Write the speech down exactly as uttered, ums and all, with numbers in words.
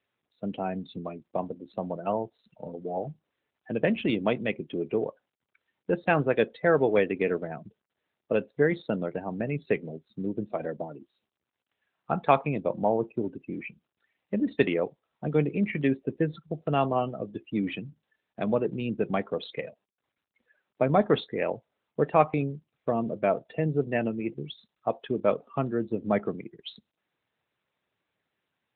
Sometimes you might bump into someone else or a wall, and eventually you might make it to a door. This sounds like a terrible way to get around, but it's very similar to how many signals move inside our bodies. I'm talking about molecule diffusion. In this video, I'm going to introduce the physical phenomenon of diffusion and what it means at microscale. By microscale, we're talking from about tens of nanometers up to about hundreds of micrometers.